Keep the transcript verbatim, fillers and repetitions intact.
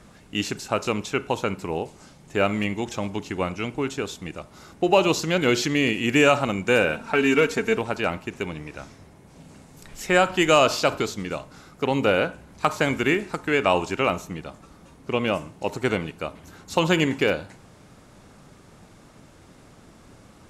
이십사 점 칠 퍼센트로 대한민국 정부 기관 중 꼴찌였습니다. 뽑아줬으면 열심히 일해야 하는데 할 일을 제대로 하지 않기 때문입니다. 새 학기가 시작됐습니다. 그런데 학생들이 학교에 나오지를 않습니다. 그러면 어떻게 됩니까? 선생님께